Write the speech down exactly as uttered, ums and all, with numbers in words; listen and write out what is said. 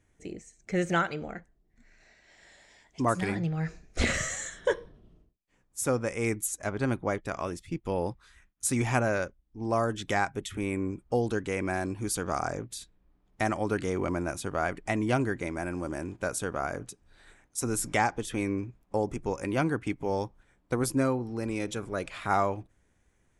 because it's not anymore. It's Marketing. Not anymore. So the AIDS epidemic wiped out all these people. So you had a large gap between older gay men who survived and older gay women that survived and younger gay men and women that survived. So this gap between old people and younger people, there was no lineage of like how